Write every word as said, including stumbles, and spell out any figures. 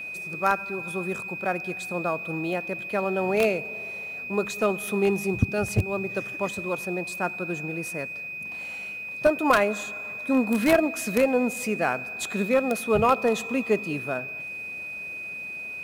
Neste debate eu resolvi recuperar aqui a questão da autonomia, até porque ela não é uma questão de sumenos importância no âmbito da proposta do Orçamento de Estado para dois mil e sete. Tanto mais que um Governo que se vê na necessidade de escrever na sua nota explicativa